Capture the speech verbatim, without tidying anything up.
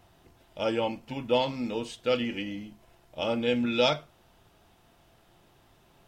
ayant tout dan nostalirie, anem lac